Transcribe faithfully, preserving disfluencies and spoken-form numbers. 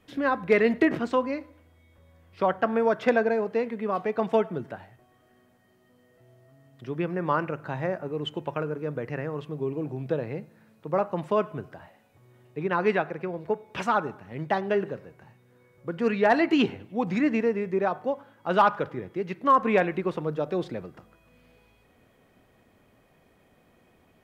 इसमें आप guaranteed फंसोगे। Short term में वो अच्छे लग रहे होते हैं क्योंकि वहां पे कंफर्ट मिलता है। जो भी हमने मान रखा है अगर उसको पकड़ करके हम बैठे रहें और उसमें गोल गोल घूमते रहें तो बड़ा कंफर्ट मिलता है, लेकिन आगे जाकर के वो हमको फंसा देता है, एंटैंगल्ड कर देता है। बट जो रियलिटी है वो धीरे धीरे धीरे धीरे आपको आजाद करती रहती है, जितना आप रियलिटी को समझ जाते हो उस लेवल तक।